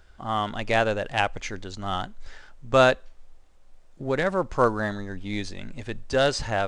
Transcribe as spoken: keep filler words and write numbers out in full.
Um, I gather that Aperture does not. But whatever programmer you're using, if it does have